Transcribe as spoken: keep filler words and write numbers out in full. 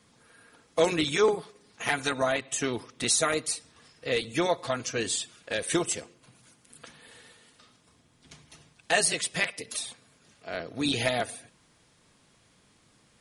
Only you have the right to decide uh, your country's uh, future. As expected, uh, we have